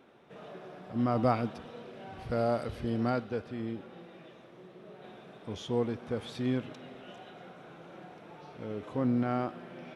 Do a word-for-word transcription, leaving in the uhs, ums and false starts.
أما بعد، ففي مادة أصول التفسير كنا